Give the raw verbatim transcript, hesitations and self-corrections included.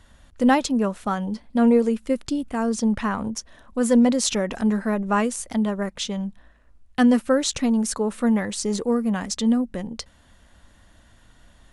The Nightingale Fund, now nearly fifty thousand pounds, was administered under her advice and direction, and the first training school for nurses organized and opened.